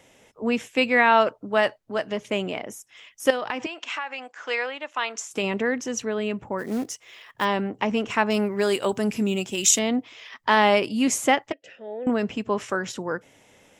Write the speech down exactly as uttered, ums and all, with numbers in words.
we figure out what, what the thing is. So I think having clearly defined standards is really important. Um, I think having really open communication, uh, you set the tone when people first work